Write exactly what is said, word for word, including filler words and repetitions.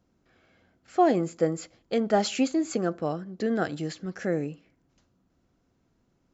For instance, industries in Singapore do not use mercury.